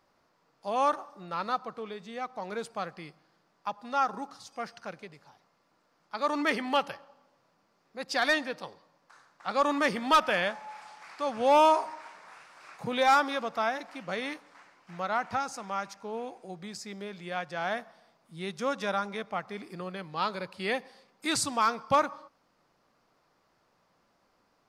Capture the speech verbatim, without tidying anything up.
और नाना पटोले जी या कांग्रेस पार्टी अपना रुख स्पष्ट करके दिखाए। अगर उनमें हिम्मत है, मैं चैलेंज देता हूं, अगर उनमें हिम्मत है तो वो खुलेआम ये बताए कि भाई मराठा समाज को ओबीसी में लिया जाए, ये जो जरांगे पाटिल इन्होंने मांग रखी है, इस मांग पर